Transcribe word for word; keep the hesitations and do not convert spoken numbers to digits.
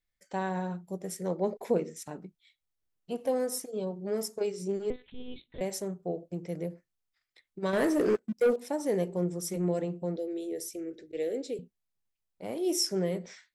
tá acontecendo alguma coisa, sabe? Então, assim, algumas coisinhas que estressam um pouco, entendeu? Mas não tem o que fazer, né? Quando você mora em condomínio assim muito grande, é isso, né?